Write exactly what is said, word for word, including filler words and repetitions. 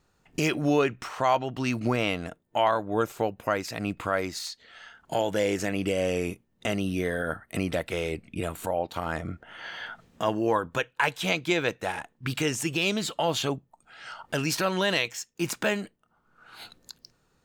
it would probably win our worth full price, any price, all days, any day, any year, any decade, you know, for all time award. But I can't give it that because the game is also, at least on Linux, it's been